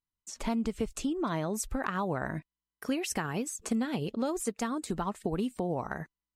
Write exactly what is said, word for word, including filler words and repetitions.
ten to fifteen miles per hour. Clear skies, tonight lows dip down to about forty-four.